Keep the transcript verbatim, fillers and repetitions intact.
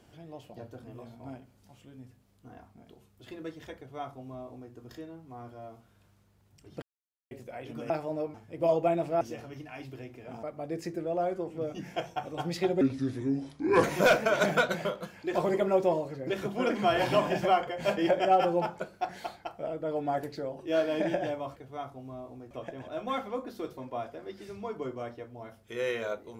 Geen last van. Je hebt er geen last van? Nee, absoluut niet. Nou ja, nee. Tof. Misschien een beetje een gekke vraag om, uh, om mee te beginnen, maar... Uh, het ijsbreker. Van, ik wou al bijna vragen. Zeg een beetje een ijsbreker. Ja, maar, maar dit ziet er wel uit, of uh, ja. Dat is misschien een beetje te vroeg. Oh, goed, ik heb hem nooit al gezegd. Ligt gevoelig voor mij, ja, grapjes maken. Ja, ja daarom, uh, daarom maak ik zo. Ja, nee, niet, jij mag een vraag om, uh, om mee te takken. En Marv heeft ook een soort van baard, hè? Weet je, een mooi boy baardje hebt, Marv. Ja, ja, kom